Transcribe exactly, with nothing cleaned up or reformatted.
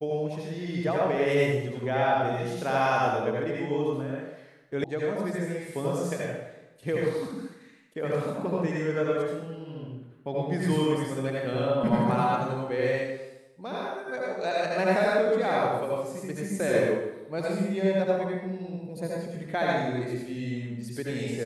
pontes de, de albergue, de lugar de estrada, lugar perigoso, né? Eu lembro de algumas vezes na minha infância que eu, que eu não contei que eu estava com algum besouro em cima da minha cama, uma parada no meu pé. Mas naquela época eu odiava, vou ser sincero. Mas hoje em dia eu ainda estava com um certo tipo de carinho, de, de experiência.